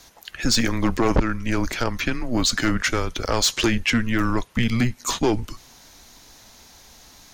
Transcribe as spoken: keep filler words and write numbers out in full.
His younger brother Neil Campion was a coach at Aspley Junior Rugby League club.